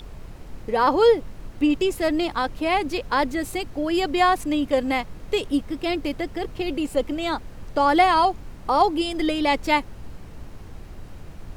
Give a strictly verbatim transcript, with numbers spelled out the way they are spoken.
Rahul! PT. Sir ने आखेआ ऐ जे अज्ज असें कोई अभ्यास नेईं करना ऐ ते इक घैंटे तक्कर खेढी सकने आं! तौले आओ, आओ गेंद लेई लैचै!